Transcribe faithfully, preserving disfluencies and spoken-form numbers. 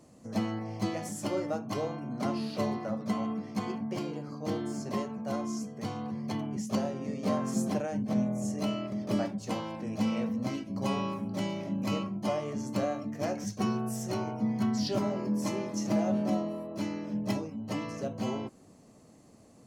Я свой вагон нашел давно, и переход цветастый, листаю я страницы потертых дневников, где поезда, как спицы, сжимают цветь домов. Мой путь запол